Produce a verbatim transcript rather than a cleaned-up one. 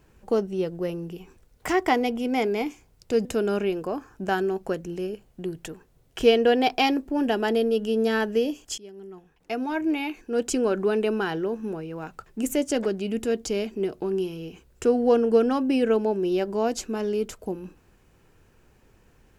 kodhi e gweng'gi. Kaka ne ginene, to to noringo dhano kod le duto. Kendo ne en punda mane nigi nyadhi chieng'no. E morne noting'o duonde malo moywak. Gisechego ji duto te ne ong'eye. To wuon go nobiro momiye goch malit kuom